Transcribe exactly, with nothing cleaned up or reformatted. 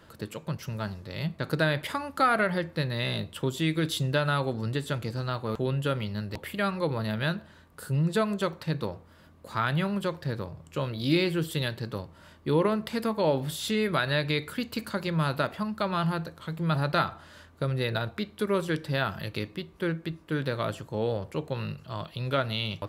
그때 조금 중간인데. 자, 그 다음에 평가를 할 때는 조직을 진단하고 문제점 개선하고 좋은 점이 있는데, 필요한 거 뭐냐면 긍정적 태도, 관용적 태도, 좀 이해해 줄 수 있는 태도, 요런 태도가 없이 만약에 크리틱하기만 하다, 평가만 하다, 하기만 하다, 그럼 이제 난 삐뚤어질 테야, 이렇게 삐뚤삐뚤 돼가지고 조금 어, 인간이